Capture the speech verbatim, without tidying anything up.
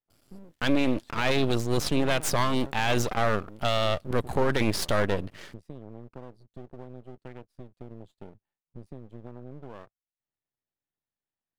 I mean, I was listening to that song as our uh, recording started.